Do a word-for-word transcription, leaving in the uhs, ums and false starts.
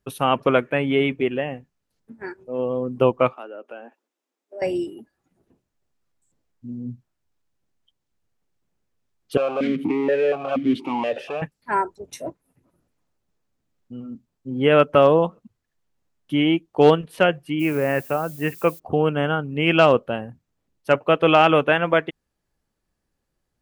तो सांप को लगता है यही पी ले, हाँ। तो धोखा खा जाता है। वही। हम्म, चलो फिर मैं पूछता हूँ आपसे। हाँ पूछो। हम्म, ये बताओ कि कौन सा जीव है ऐसा जिसका खून है ना नीला होता है। सबका तो लाल होता है ना, बट